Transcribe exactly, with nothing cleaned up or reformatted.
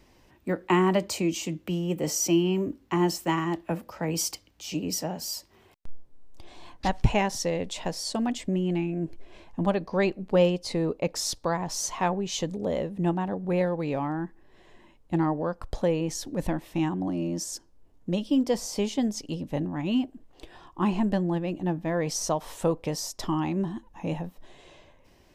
Your attitude should be the same as that of Christ Jesus. That passage has so much meaning, and what a great way to express how we should live, no matter where we are, in our workplace, with our families, making decisions even, right? I have been living in a very self-focused time. I have